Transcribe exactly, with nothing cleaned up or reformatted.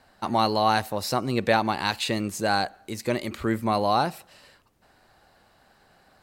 my life or something about my actions that is going to improve my life,